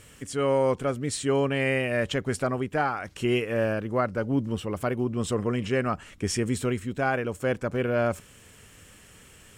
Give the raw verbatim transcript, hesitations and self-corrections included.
Inizio trasmissione c'è questa novità che eh, riguarda Gudmundsson, l'affare Gudmundsson con il Genoa che si è visto rifiutare l'offerta per